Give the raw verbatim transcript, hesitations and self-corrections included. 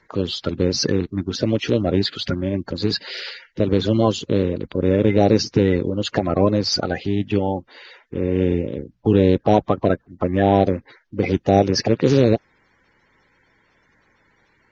Pues tal vez eh, me gustan mucho los mariscos también, entonces tal vez unos, eh, le podría agregar este, unos camarones al ajillo, eh, puré de papa para acompañar, vegetales, creo que eso